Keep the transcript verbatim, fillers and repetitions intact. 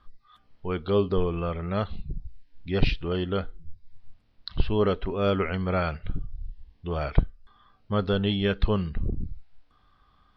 وقل دولارنا يشد إلى سورة آل عمران دوار مدنية